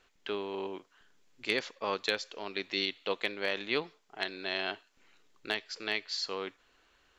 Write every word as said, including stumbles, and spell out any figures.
to give or just only the token value, and uh, next next so it